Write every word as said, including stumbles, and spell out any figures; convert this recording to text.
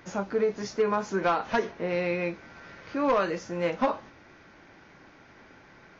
炸裂してますが、はい、えー、今日はですね、